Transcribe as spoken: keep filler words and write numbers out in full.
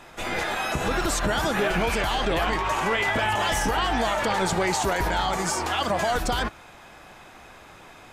Look at the scrambling here, Jose Aldo. Yeah, I mean, great balance. Brown locked on his waist right now, and he's having a hard time.